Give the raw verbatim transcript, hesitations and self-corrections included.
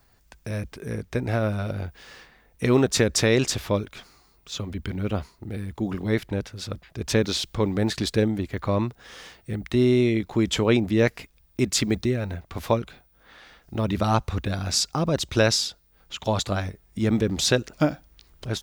at øh, den her evne til at tale til folk, som vi benytter med Google WaveNet, altså det tættest på en menneskelig stemme, vi kan komme, jamen det kunne i teorien virke intimiderende på folk, når de var på deres arbejdsplads, skråstreg hjemme ved dem selv. Ja. Altså,